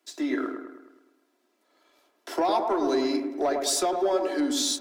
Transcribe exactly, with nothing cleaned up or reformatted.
steer. Properly, like someone who's